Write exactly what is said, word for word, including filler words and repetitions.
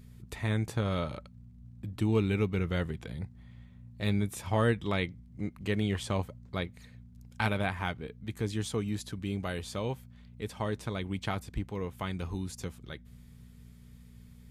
tend to do a little bit of everything, and it's hard like getting yourself like out of that habit because you're so used to being by yourself. It's hard to like reach out to people to find the who's to like